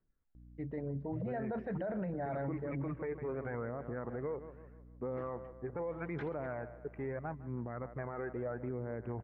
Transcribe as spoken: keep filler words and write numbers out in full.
जीतेंगे, क्योंकि भाई अंदर से डर नहीं आ रहा है बिल्कुल उनके बिल्कुल अंदर। सही सोच रहे हो आप यार। देखो, तो ये सब ऑलरेडी हो रहा है, कि है ना, भारत में हमारा डी आर डी ओ है जो